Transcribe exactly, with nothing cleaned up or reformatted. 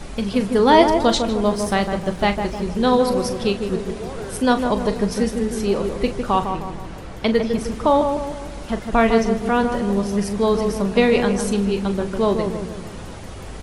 In his delight, Plushkin lost sight of the fact that his nose was caked with snuff of the consistency of thick coffee, and that his coat had parted in front and was disclosing some very unseemly underclothing.